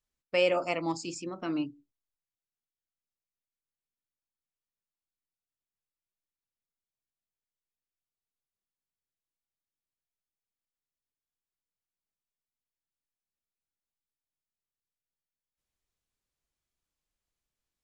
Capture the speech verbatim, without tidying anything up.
pero hermosísimo también.